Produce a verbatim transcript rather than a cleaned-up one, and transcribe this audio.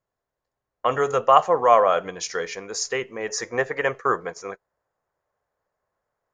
Under the Bafa Rara administration, the state made significant improvements in the